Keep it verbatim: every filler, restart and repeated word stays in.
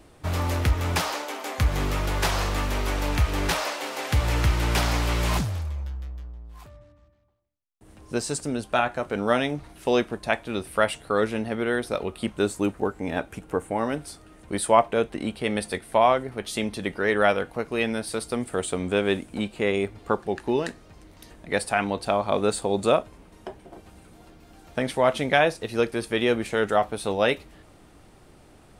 The system is back up and running, fully protected with fresh corrosion inhibitors that will keep this loop working at peak performance. We swapped out the E K Mystic Fog, which seemed to degrade rather quickly in this system, for some Vivid E K Purple Coolant. I guess time will tell how this holds up. Thanks for watching, guys. If you like this video, be sure to drop us a like.